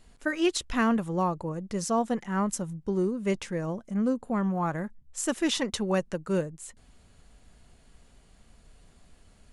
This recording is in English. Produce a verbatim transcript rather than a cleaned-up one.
For each pound of logwood, dissolve an ounce of blue vitriol in lukewarm water, sufficient to wet the goods.